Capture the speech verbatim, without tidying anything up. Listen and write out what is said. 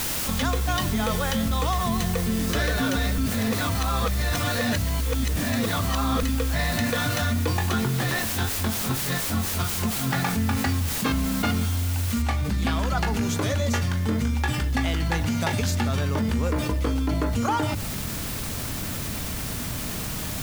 Ya han cambiado el nombre de la mente de amor que vale de amor el gran y ahora con ustedes el ventajista de los nuevos.